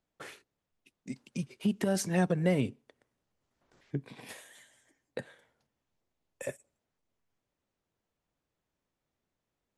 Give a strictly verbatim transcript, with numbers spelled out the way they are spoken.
He, he doesn't have a name.